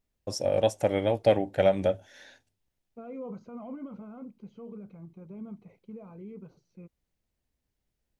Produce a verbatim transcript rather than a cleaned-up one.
راستر الراوتر والكلام ده. ايوه، بس انا عمري ما فهمت شغلك، يعني انت دايما بتحكي لي عليه بس.